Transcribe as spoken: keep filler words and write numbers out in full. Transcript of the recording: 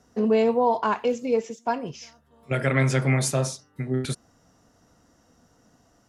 Nuevo a S B S Spanish. Hola Carmenza, ¿cómo estás? Un gusto.